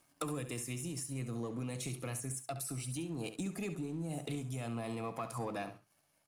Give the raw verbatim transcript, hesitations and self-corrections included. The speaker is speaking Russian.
В этой связи следовало бы начать процесс обсуждения и укрепления регионального подхода.